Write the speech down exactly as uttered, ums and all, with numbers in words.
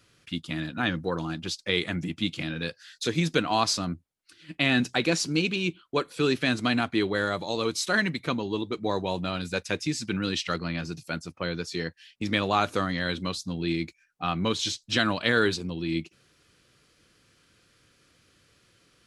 P candidate, not even borderline, just a M V P candidate. So he's been awesome. And I guess maybe what Philly fans might not be aware of, although it's starting to become a little bit more well-known, is that Tatis has been really struggling as a defensive player this year. He's made a lot of throwing errors, most in the league, um, most just general errors in the league.